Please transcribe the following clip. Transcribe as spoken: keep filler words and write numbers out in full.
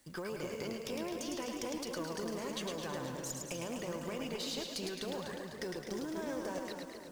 Graded and guaranteed identical to natural diamonds, and they're ready to ship to your door. Go to Blue Nile dot com.